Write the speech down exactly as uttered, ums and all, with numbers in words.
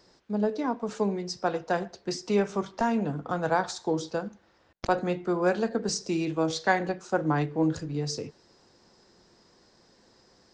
Militia munisipaliteit bestee fortuine aan regskoste wat met behoorlike bestuur waarskynlik vermy kon gewees het.